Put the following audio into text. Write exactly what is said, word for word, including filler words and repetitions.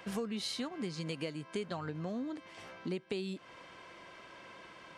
L'évolution des inégalités dans le monde, les pays